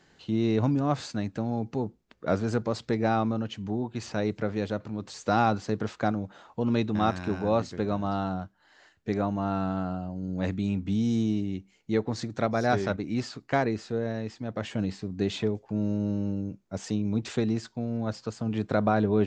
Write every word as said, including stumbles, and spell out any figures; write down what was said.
que home office, né? Então, pô, às vezes eu posso pegar o meu notebook e sair para viajar para um outro estado, sair para ficar no ou no meio do mato que eu Ah, é gosto, pegar verdade. uma pegar uma um Airbnb e eu consigo trabalhar, Sei. sabe? Isso, cara, isso é isso me apaixona, isso deixa eu com assim muito feliz com a situação de trabalho hoje.